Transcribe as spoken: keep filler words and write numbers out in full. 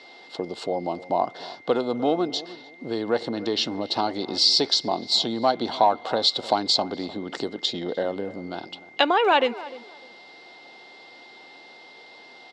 for the four-month mark. But at the moment, the recommendation from ATAGI is six months, so you might be hard-pressed to find somebody who would give it to you earlier than that. Am I right in